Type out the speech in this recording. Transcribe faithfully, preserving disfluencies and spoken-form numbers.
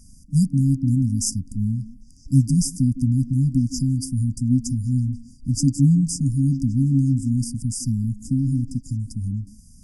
That night none of us slept well. I guessed that there might now be a chance for her to reach her hand, and she dreamed she heard the well-known voice of her sire call her to come to him.